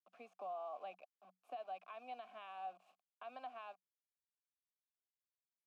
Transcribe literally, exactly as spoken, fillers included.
preschool, like said, like, I'm going to have, I'm going to have